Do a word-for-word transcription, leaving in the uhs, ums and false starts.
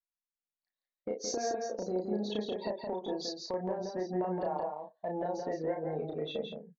It serves as the administrative headquarters for Nusvid Mandal and Nusvid Revenue Division.